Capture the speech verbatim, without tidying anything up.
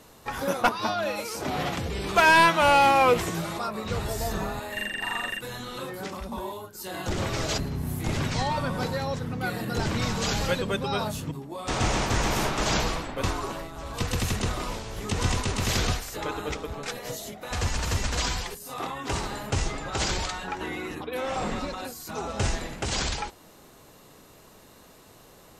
¡Vamos! Mami, loco, vamos. Oh, me fallé a otro, no me va a contar la misma. Vete, vete, vete. Vete, vete, vete.